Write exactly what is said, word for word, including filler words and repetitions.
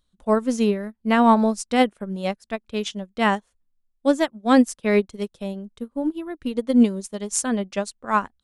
The poor vizier, now almost dead from the expectation of death, was at once carried to the king, to whom he repeated the news that his son had just brought.